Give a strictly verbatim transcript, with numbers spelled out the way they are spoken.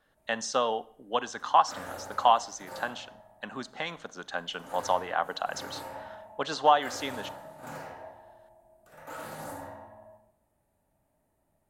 And so what is it costing us? The cost is the attention. And who's paying for this attention? Well, it's all the advertisers, which is why you're seeing this